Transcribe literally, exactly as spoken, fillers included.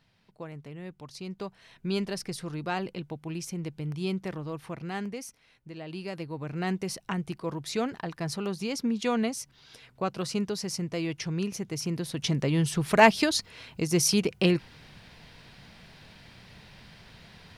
cuarenta y nueve por ciento, mientras que su rival, el populista independiente Rodolfo Hernández, de la Liga de Gobernantes Anticorrupción, alcanzó los diez millones cuatrocientos sesenta y ocho mil setecientos ochenta y uno sufragios, es decir, el